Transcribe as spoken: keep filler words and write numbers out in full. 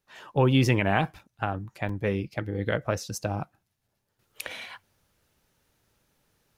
or using an app um, can be can be a great place to start.